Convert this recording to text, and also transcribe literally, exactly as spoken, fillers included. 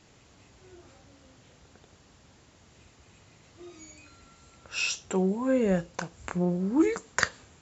что это пульт